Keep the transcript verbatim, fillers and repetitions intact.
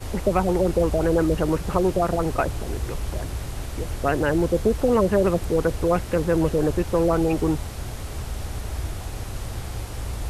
ehkä vähän luonteeltaan enemmän semmoista, että halutaan rankaista nyt jostain, jostain näin. Mutta nyt ollaan selvästi otettu askel semmoiseen, että nyt ollaan niin kuin